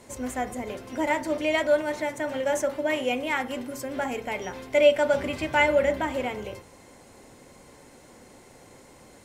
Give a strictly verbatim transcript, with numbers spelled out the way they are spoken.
भस्मसात झाले। घरात झोपलेला दोन वर्षांचा मुलगा सखुबाई यांनी आगीत घुसून बाहेर काढला, तर एका बकरीचे पाय ओढत बाहेर आणले।